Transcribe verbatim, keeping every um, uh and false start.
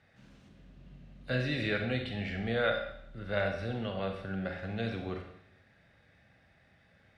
Ad idiren akken jmiɛ beɛden ɣef lmeḥna d wur.